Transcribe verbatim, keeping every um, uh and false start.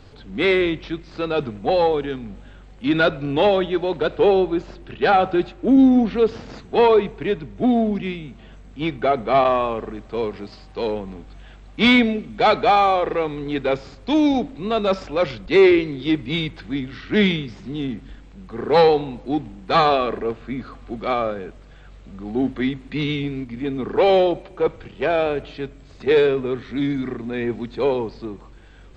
Мечутся над морем, и на дно его готовы спрятать ужас свой пред бурей. И гагары тоже стонут. Им, гагарам, недоступно наслажденье битвы жизни. Гром ударов их пугает. Глупый пингвин робко прячет тело жирное в утесах.